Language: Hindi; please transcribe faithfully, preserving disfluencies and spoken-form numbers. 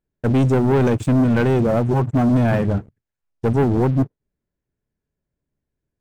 तभी जब वो इलेक्शन में लड़ेगा, वोट मांगने आएगा। जब वो वोट